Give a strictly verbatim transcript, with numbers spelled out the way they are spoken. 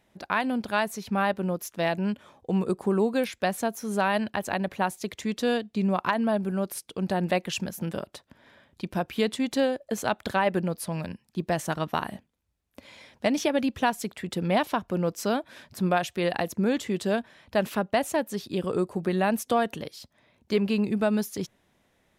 einunddreißig Mal benutzt werden, um ökologisch besser zu sein als eine Plastiktüte, die nur einmal benutzt und dann weggeschmissen wird. Die Papiertüte ist ab drei Benutzungen die bessere Wahl. Wenn ich aber die Plastiktüte mehrfach benutze, zum Beispiel als Mülltüte, dann verbessert sich ihre Ökobilanz deutlich. Demgegenüber müsste ich